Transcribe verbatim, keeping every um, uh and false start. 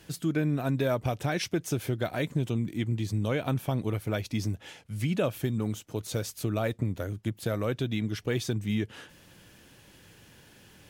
Bist du denn an der Parteispitze für geeignet, um eben diesen Neuanfang oder vielleicht diesen Wiederfindungsprozess zu leiten? Da gibt es ja Leute, die im Gespräch sind wie